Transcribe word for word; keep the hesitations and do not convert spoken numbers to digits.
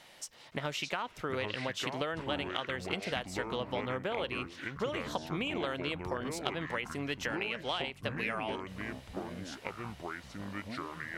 and how she got through it and what she learned letting others into that circle of vulnerability really helped me learn the importance of embracing the journey of life that we are all